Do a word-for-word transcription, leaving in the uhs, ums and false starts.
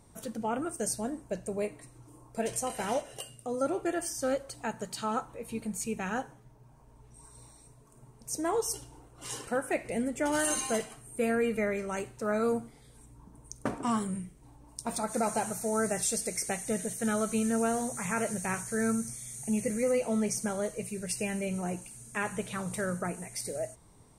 At the bottom of this one, but the wick put itself out. A little bit of soot at the top, if you can see that. It smells perfect in the jar, but very, very light throw. Um, I've talked about that before. That's just expected with Vanilla Bean Noel. I had it in the bathroom, and you could really only smell it if you were standing like at the counter right next to it.